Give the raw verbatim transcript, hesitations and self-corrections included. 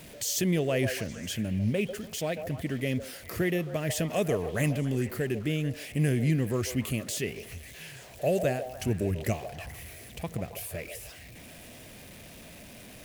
simulations in a Matrix-like computer game created by some other randomly created being in a universe we can't see. All that to avoid God. Talk about faith.